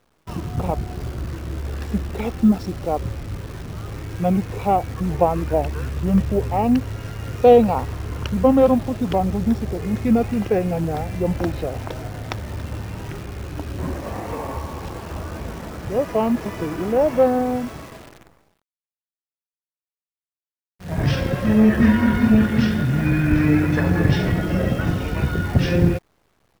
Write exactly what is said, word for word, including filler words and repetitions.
sikat, sikat na sikat na likha ni Van Gogh. Yun po ang tenga. Diba meron po si Van Gogh yung sikat, yung kinat yung tenga niya, yan po siya. Welcome to K eleven.